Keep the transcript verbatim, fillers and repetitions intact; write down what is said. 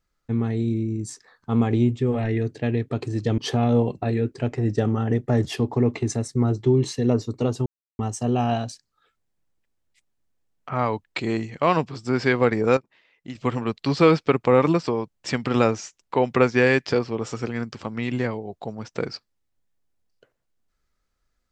de maíz amarillo, hay otra arepa que se llama chado, hay otra que se llama arepa de chocolo, que esa es más dulce, las otras son más saladas. Ah, ok. Ah, no, pues entonces sí hay variedad. Y por ejemplo, ¿tú sabes prepararlas o siempre las compras ya hechas o las hace alguien en tu familia o cómo está eso?